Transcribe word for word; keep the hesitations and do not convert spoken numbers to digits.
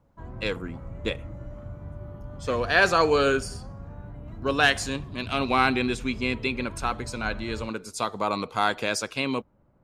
every day. So as I was relaxing and unwinding this weekend, thinking of topics and ideas I wanted to talk about on the podcast, I came up